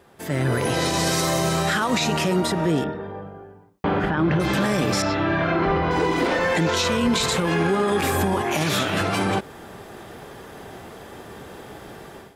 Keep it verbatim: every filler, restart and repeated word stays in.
Fairy. How she came to be, found her place, and changed her world forever.